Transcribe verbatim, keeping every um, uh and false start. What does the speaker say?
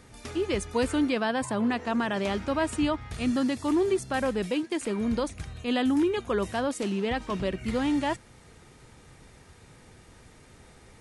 y después son llevadas a una cámara de alto vacío en donde con un disparo de veinte segundos el aluminio colocado se libera convertido en gas